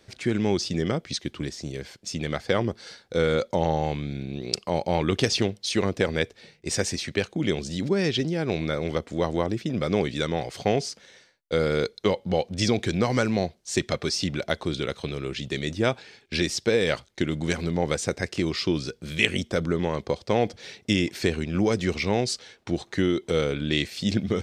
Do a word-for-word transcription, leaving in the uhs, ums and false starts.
actuellement au cinéma, puisque tous les ciné- cinémas ferment, euh, en, en, en location sur Internet. Et ça, c'est super cool. Et on se dit, ouais, génial, on, a, on va pouvoir voir les films. Bah non, évidemment, en France... Euh, bon, disons que normalement, c'est pas possible à cause de la chronologie des médias. J'espère que le gouvernement va s'attaquer aux choses véritablement importantes et faire une loi d'urgence pour que euh, les films